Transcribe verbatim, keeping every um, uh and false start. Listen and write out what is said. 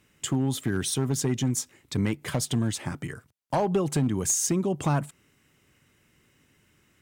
tools for your service agents to make customers happier. All built into a single platform.